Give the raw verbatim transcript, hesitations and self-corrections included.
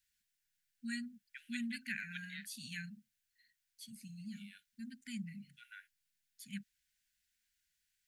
Quên, quên với cả chị à, chị gì nhỉ? Quên mất tên này. Chị đẹp